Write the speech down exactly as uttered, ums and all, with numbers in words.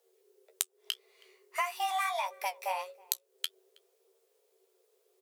Xexi la le keke.